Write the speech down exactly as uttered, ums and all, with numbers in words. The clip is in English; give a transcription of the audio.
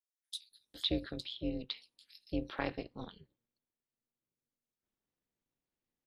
to compute the private one.